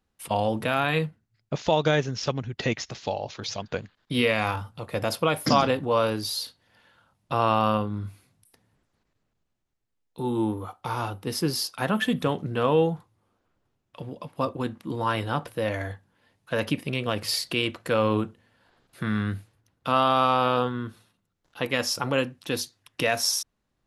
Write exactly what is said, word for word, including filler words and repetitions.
Fall Guy? A fall guy is someone who takes the fall for something. Yeah, okay, that's what I thought it was. Um, ooh, ah, this is I actually don't know wh- what would line up there. 'Cause I keep thinking like scapegoat. Hmm. Um, I guess I'm gonna just guess